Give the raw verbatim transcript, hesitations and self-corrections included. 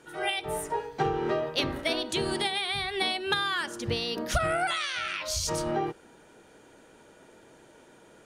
Fritz. If they do, then they must be crashed.